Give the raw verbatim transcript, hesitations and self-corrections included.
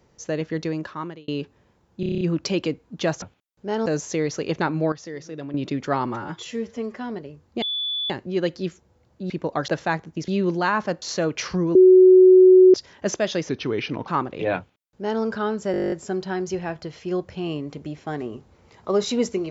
that if you're doing comedy, you, you take it just Mental. as seriously, if not more seriously than when you do drama. Truth in comedy. Yeah. Yeah. You like, you people are the fact that these, you laugh at so true, especially situational comedy. Yeah. Madeline Kahn said sometimes you have to feel pain to be funny. Although she was thinking